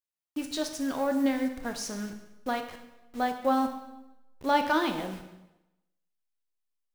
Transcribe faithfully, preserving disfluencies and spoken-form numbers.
He's just an ordinary person, like, like, well, like I am.